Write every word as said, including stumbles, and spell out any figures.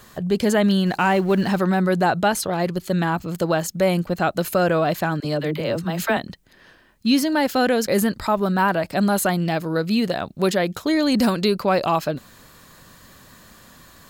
Because, I mean, I wouldn't have remembered that bus ride with the map of the West Bank without the photo I found the other day of my friend. Using my photos isn't problematic unless I never review them, which I clearly don't do quite often.